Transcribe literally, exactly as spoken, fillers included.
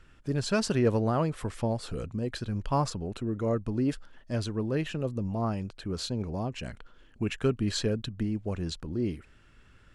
The necessity of allowing for falsehood makes it impossible to regard belief as a relation of the mind to a single object, which could be said to be what is believed.